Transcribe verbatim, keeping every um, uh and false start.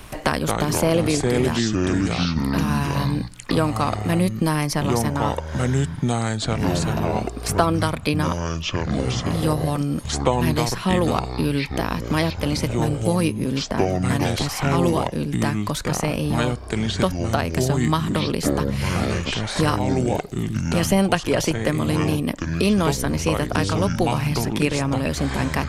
Tämä just tämä selviytyjä, selviytyjä. Ää, jonka mä nyt näen sellaisena, jonka mä nyt näen sellaisena standardina, johon standardina. Mä en edes halua yltää. Mä ajattelin, että mä en voi yltää, mä en edes halua yltää, koska se ei ole totta eikä se ole mahdollista. Ja, ja sen takia sitten mä olin niin innoissani siitä, että aika loppuvaiheessa kirjaa mä löysin tämän